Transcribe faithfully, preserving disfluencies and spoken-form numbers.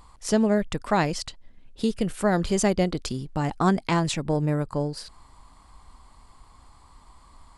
Similar to Christ, he confirmed his identity by unanswerable miracles.